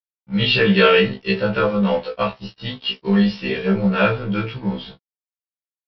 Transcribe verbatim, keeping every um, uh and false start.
Michèle Gary est intervenante artistique au lycée Raymond Nave de Toulouse.